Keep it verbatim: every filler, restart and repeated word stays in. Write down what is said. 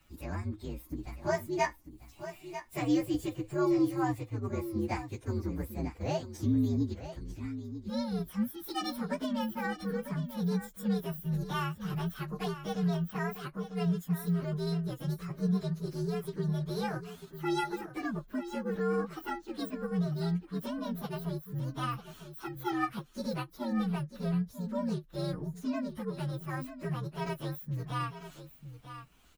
기자와 함께했습니다. 고맙습니다. 고맙습니다. 자, 이어서 이제 교통 상황 살펴보겠습니다. 교통정보센터의 김민희 리포터입니다. 네, 점심시간에 접어들면서 도로 정체가 주춤해졌습니다. 다만 사고가 잇따르면서 사고 구간을 중심으로는 여전히 더디는 길이 이어지고 있는데요. 서해안고속도로 목포 쪽으로 화성 휴게소 부근에는 고장난 차가 서 있습니다. 삼 차로와 갓길이 막혀있는 만큼 기봉 일대 오 킬로미터 구간에서 속도 많이 떨어져 있습니다.